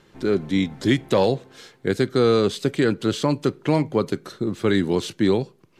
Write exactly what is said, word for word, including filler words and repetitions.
Die drietal het ek 'n stukkie interessante klank wat ek vir u wil speel.